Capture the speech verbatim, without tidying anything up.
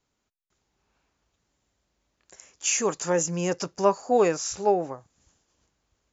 черт возьми это плохое слово